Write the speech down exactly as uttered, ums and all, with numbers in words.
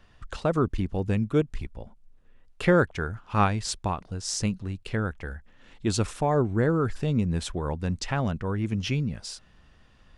clever people than good people. Character, high, spotless, saintly character, is a far rarer thing in this world than talent or even genius.